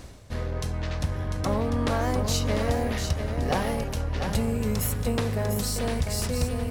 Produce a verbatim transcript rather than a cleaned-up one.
On my chair, like, do you think I'm sexy?